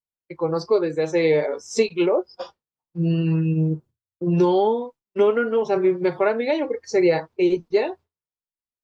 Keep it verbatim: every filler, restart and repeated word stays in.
que conozco desde hace siglos, mm, no, no, no, no, o sea, mi mejor amiga yo creo que sería ella,